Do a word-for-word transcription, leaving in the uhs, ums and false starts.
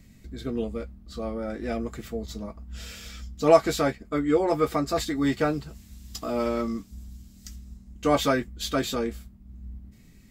He's going to love it. So uh, yeah, I'm looking forward to that. So like I say, hope you all have a fantastic weekend. Um, drive safe, stay safe.